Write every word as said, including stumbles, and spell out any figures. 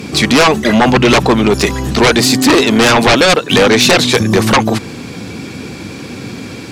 étudiants ou membres de la communauté. Droit de citer met en valeur les recherches des francophones.